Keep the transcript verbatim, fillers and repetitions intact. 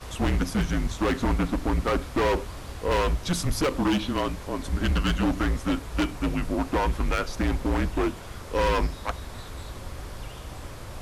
swing decision, strike zone discipline type stuff. Um, just some separation on, on some individual things that, that, that we've worked on from that standpoint. But um,